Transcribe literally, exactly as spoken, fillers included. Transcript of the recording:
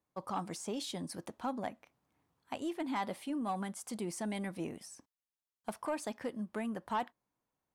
conversations with the public. I even had a few moments to do some interviews. Of course, I couldn't bring the podcast